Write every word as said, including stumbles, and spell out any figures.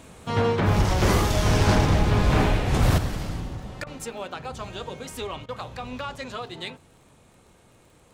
今次我為大家創造一部比少林足球更加精彩嘅電影。